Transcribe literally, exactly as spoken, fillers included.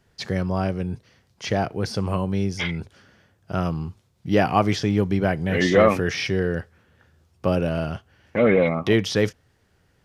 Instagram Live and chat with some homies. And um, yeah, obviously you'll be back next year go. for sure. But uh, hell yeah, dude, safe.